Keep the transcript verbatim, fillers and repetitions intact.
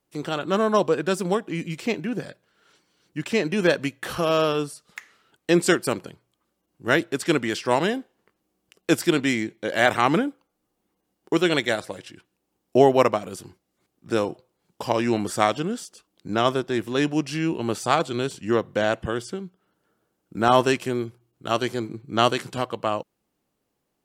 can kind of, no, no, no, but it doesn't work. You, you can't do that. You can't do that because insert something, right? It's going to be a straw man. It's going to be an ad hominem, or they're going to gaslight you. Or whataboutism. They'll call you a misogynist. Now that they've labeled you a misogynist, you're a bad person. Now they can, now they can, now they can talk about